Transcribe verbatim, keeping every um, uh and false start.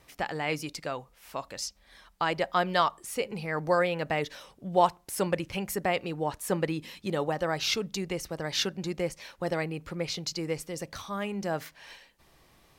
that allows you to go, fuck it. I d- I'm not sitting here worrying about what somebody thinks about me, what somebody, you know, whether I should do this, whether I shouldn't do this, whether I need permission to do this. There's a kind of